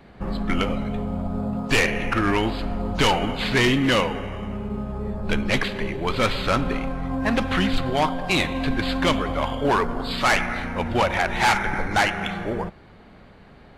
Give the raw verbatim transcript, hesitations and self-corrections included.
It's blood. Dead girls don't say no. The next day was a Sunday, and the priest walked in to discover the horrible sight of what had happened the night before.